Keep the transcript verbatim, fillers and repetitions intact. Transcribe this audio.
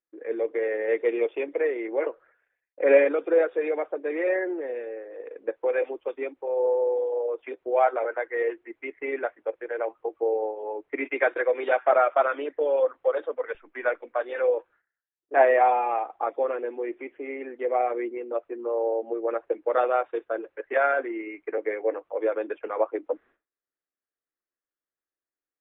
es lo que he querido siempre. Y bueno, el, el otro día se dio bastante bien, eh, después de mucho tiempo sin jugar, la verdad que es difícil, la situación era un poco crítica, entre comillas, para para mí por por eso, porque suplir al compañero eh, a, a Conan es muy difícil, lleva viniendo haciendo muy buenas temporadas, esta en especial, y creo que, bueno, obviamente es una baja importante.